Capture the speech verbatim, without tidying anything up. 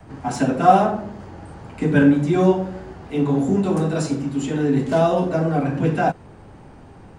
acertada que permitió, en conjunto con otras instituciones del Estado, dar una respuesta